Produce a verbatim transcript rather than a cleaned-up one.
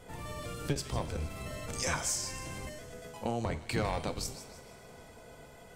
Fist pumping. Yes! Oh my god, that was...